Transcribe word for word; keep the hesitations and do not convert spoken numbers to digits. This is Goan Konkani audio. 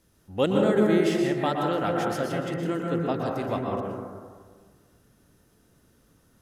बन्नड वेश हें पात्र राक्षसाचें चित्रण करपाखातीर वापरतात.